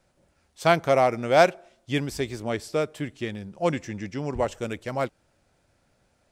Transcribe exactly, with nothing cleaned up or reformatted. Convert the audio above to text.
Sen kararını ver. yirmi sekiz Mayıs'ta Türkiye'nin on üçüncü Cumhurbaşkanı Kemal